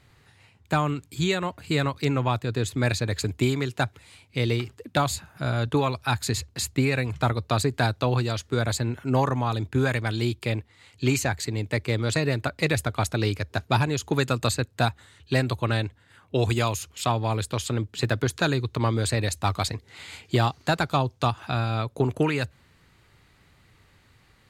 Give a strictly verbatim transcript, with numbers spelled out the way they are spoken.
Tämä on hieno, hieno innovaatio tietysti Mercedesen tiimiltä, eli D A S, Dual Axis Steering, tarkoittaa sitä, että ohjauspyörä sen normaalin pyörivän liikkeen lisäksi niin tekee myös edestakaista liikettä. Vähän jos kuviteltaisiin, että lentokoneen ohjaus sauva olisi tuossa, niin sitä pystytään liikuttamaan myös edestakaisin. Ja tätä kautta, kun kuljet